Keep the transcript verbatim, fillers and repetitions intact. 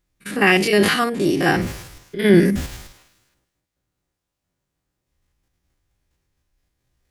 来这个汤底的，嗯。